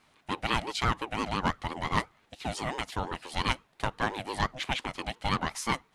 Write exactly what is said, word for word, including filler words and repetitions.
Ve çarpı bir ile baktığımda da iki yüz yirmi metre olmak üzere toplam yedi yüz altmış beş metre deklere baksa